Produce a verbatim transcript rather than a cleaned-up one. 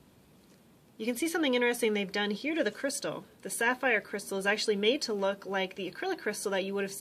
You can see something interesting they've done here to the crystal. The sapphire crystal is actually made to look like the acrylic crystal that you would have